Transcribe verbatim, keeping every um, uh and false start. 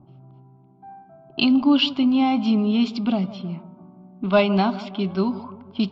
Ингуш ты не один, есть братья. Войнахский дух